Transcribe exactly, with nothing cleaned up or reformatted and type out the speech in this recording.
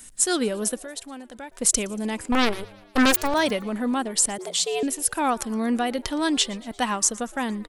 Sylvia was the first one at the breakfast table the next morning, and was delighted when her mother said that she and Missus Carleton were invited to luncheon at the house of a friend.